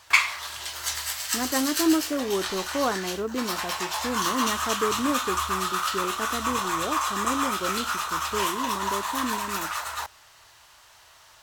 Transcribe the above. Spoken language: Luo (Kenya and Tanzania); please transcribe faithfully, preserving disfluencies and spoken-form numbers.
Ng'ato ang'ata mosewuotho koa Nairobi nyaka Kisumu nyaka bed ni osechung' dichiel kata diriyo kama iluongo ni Kikopey mondo ocham nyama.